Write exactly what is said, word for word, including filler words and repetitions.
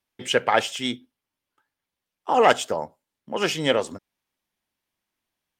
przepaści. Olać to. Może się nie rozmyć.